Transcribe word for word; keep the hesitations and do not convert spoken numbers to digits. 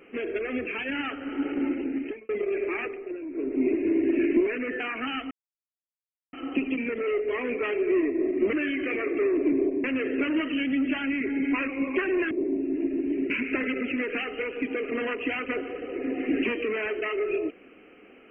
मैं कलम उठाया तुमने मेरे हाथ कलम कर दिए, मैंने कहा कि तुमने मेरे पाँव काट दिए, मैंने ही कमर तोड़ दी, मैंने जरूरत लेनी चाहिए और तुमने हत्या के पिछले सात दस की तरफ नवा सियासत जो तुम्हें आज